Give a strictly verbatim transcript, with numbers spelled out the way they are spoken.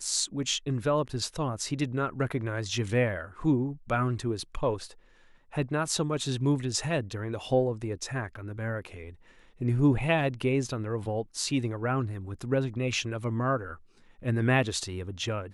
mists which enveloped his thoughts, he did not recognize Javert, who, bound to his post, had not so much as moved his head during the whole of the attack on the barricade, and who had gazed on the revolt seething around him with the resignation of a martyr and the majesty of a judge.